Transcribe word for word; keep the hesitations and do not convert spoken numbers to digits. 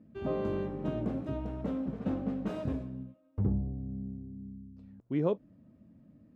We hope